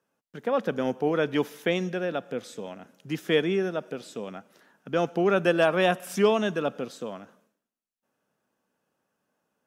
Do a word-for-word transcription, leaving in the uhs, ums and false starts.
Perché a volte abbiamo paura di offendere la persona, di ferire la persona, abbiamo paura della reazione della persona.